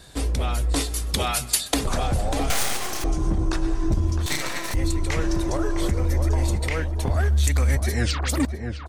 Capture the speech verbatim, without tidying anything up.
Bots, bots, bots. And she twerk, twerk. She gon' hit the and she twerk, twerk. She gon' hit the and she twerk.